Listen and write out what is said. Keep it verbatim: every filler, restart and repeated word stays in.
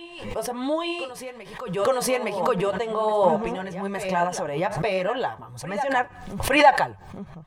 O sea, muy conocida en México. Yo conocida en México. Yo tengo opiniones muy mezcladas sobre ella, pero la vamos a mencionar. Frida Kahlo.